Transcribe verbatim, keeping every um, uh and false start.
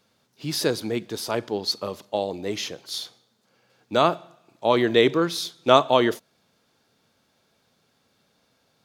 He says, make disciples of all nations. Not all your neighbors, not all your